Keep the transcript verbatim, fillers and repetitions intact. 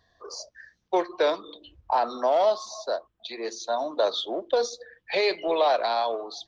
Portanto, a nossa direção das U P As regulará os